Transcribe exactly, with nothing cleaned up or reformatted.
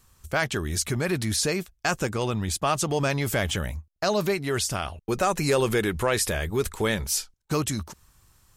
Factories committed to safe, ethical, and responsible manufacturing. Elevate your style without the elevated price tag with Quince. Go to